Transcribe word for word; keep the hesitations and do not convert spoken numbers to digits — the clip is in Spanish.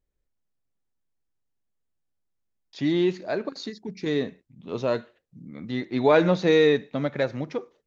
Sí, es- algo así escuché. O sea, di- igual no sé, no me creas mucho,